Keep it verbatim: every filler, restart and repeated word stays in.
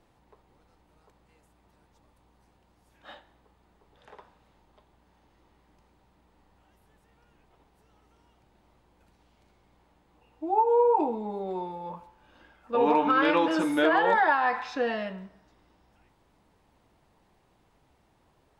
Ooh, a little, a little middle to middle action.